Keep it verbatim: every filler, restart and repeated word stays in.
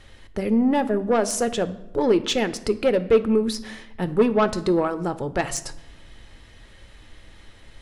There never was such a bully chance to get a big moose, and we want to do our level best."